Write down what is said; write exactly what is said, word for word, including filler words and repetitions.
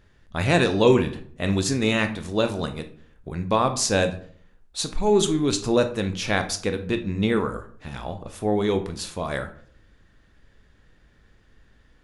I had it loaded and was in the act of leveling it when Bob said, "Suppose we was to let them chaps get a bit nearer, Hal, afore we opens fire."